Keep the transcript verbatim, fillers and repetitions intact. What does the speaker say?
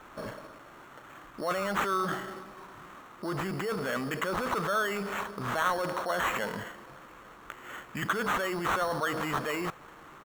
What answer would you give them? Because it's a very valid question. You could say we celebrate these days